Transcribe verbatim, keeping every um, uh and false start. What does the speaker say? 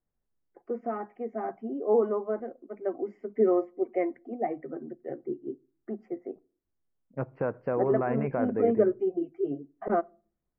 तो साथ के साथ ही ऑल ओवर मतलब उस फिरोजपुर कैंट की लाइट बंद कर देगी पीछे से। अच्छा अच्छा, वो मतलब लाइन ही उनकी काट कोई देगी। गलती नहीं थी। हाँ,